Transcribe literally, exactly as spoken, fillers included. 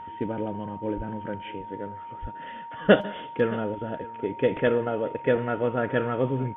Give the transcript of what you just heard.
stessi parlando napoletano francese, che era una cosa che era una cosa che, che, che era una, che era una cosa che era una cosa